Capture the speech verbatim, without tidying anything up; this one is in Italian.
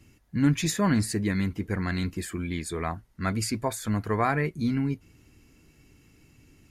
Non ci sono insediamenti permanenti sull'isola, ma vi si possono trovare Inuit.